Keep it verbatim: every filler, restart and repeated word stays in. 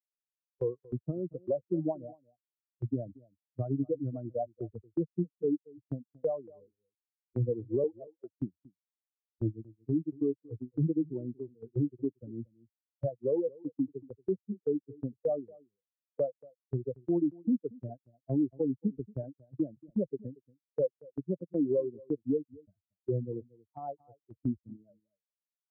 For returns of less than one X, again, not even getting your money back, there's a fifty-eight percent failure rate when there was low expertise. When the angel group, or the individual angels, or angel groups, I mean, had low expertise, there's a fifty-eight percent failure rate. But there was a forty-two percent, only forty-two percent, again, significant, but significantly lower than fifty-eight percent when there was high expertise in the area.